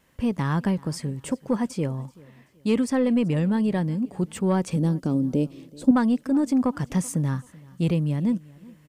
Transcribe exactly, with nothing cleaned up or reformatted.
앞에 나아갈 것을 촉구하지요. 예루살렘의 멸망이라는 고초와 재난 가운데 소망이 끊어진 것 같았으나 예레미야는